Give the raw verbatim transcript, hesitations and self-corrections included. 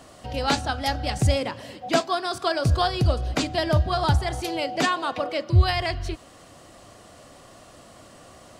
Que vas a hablar de acera. Yo conozco los códigos y te lo puedo hacer sin el drama, porque tú eres ch...